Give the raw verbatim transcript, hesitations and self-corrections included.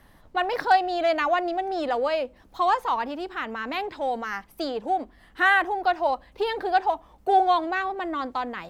มันไม่เคยมีเลยนะวันนี้มันมีแล้วเว้ยเพราะว่าสองอาทิตย์ที่ผ่านมาแม่งโทรมาสี่ทุ่มห้าทุ่มก็โทรเที่ยงคืนก็โทรกูงงมากว่ามันนอนตอนไหน